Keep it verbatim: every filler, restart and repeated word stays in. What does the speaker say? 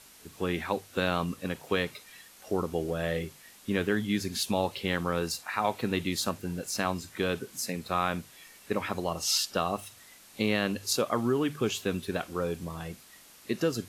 quickly help them in a quick, portable way. You know, they're using small cameras. How can they do something that sounds good, but at the same time, they don't have a lot of stuff? And so I really push them to that Rode mic. It does a